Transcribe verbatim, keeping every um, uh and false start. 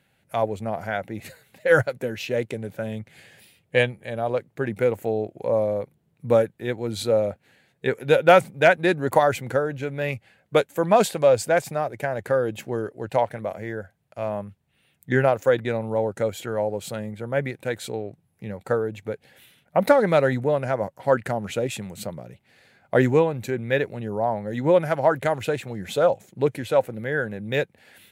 I was not happy. They're up there shaking the thing, and and I looked pretty pitiful. Uh, but it was uh, it th- that that did require some courage of me. But for most of us, that's not the kind of courage we're we're talking about here. Um, you're not afraid to get on a roller coaster, all those things, or maybe it takes a little, you know, courage. But I'm talking about, are you willing to have a hard conversation with somebody? Are you willing to admit it when you're wrong? Are you willing to have a hard conversation with yourself? Look yourself in the mirror and admit